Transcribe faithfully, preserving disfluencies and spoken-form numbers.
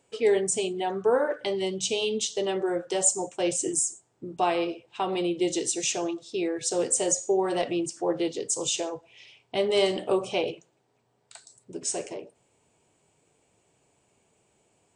here and say number, and then change the number of decimal places by how many digits are showing here. So it says four, that means four digits will show. And then OK. Looks like I